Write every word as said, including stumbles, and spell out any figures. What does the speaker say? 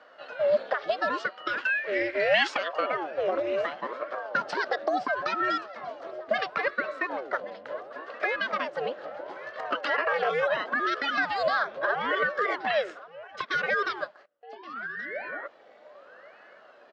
काही म्हणू शकता? म्हणून नाही. अच्छा आता तू सांगता ना. नाही काय पैसा खूप कमी आहे. काय नाही करायचं मी? I love you. I love you ना. प्लीज.